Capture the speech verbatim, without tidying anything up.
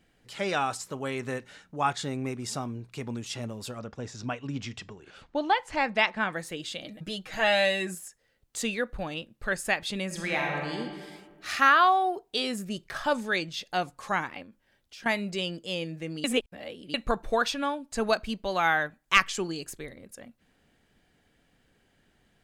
chaos the way that watching maybe some cable news channels or other places might lead you to believe. Well, let's have that conversation because, to your point, perception is reality. How is the coverage of crime trending in the media? Is it proportional to what people are actually experiencing?